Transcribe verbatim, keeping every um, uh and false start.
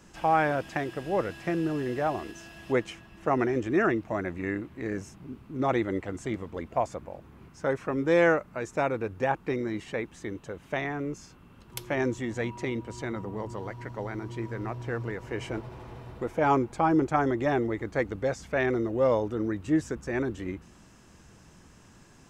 entire tank of water, ten million gallons, which from an engineering point of view is not even conceivably possible. So from there I started adapting these shapes into fans. Fans use eighteen percent of the world's electrical energy. They're not terribly efficient. We found time and time again we could take the best fan in the world and reduce its energy